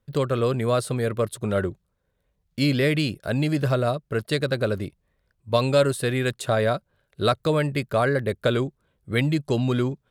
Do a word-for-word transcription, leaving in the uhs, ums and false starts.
తోటలో నివాసం ఏర్పరచుకున్నాడు. ఈ లేడీ అన్ని విధాలా ప్రత్యేకత గలది. బంగారు శరీరఛాయ, లక్కవంటి కాళ్ళ డెక్కలు, వెండి కొమ్ములు.